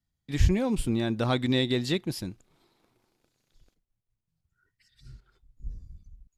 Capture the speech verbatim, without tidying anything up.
Düşünüyor musun? Yani daha güneye gelecek misin?